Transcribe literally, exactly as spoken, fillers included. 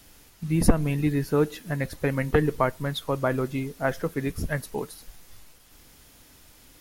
These are mainly research and experimental departments for biology, astrophysics and sports.